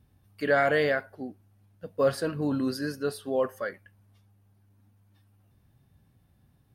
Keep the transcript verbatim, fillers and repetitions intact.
Kirare-yaku, the person who loses the sword fight.